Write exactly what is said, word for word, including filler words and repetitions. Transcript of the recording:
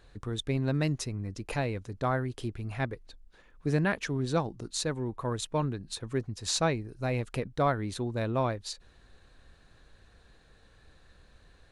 has been lamenting the decay of the diary-keeping habit, with a natural result that several correspondents have written to say that they have kept diaries all their lives.